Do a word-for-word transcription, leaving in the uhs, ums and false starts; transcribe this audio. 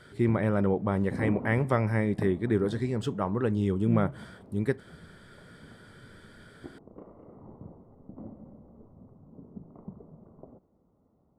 Khi mà em làm được một bài nhạc hay, một án văn hay thì cái điều đó sẽ khiến em xúc động rất là nhiều. Nhưng mà những cái